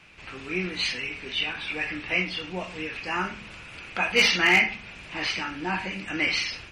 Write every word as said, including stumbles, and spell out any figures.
For we receive the just recompense of what we have done, but this man has done nothing amiss.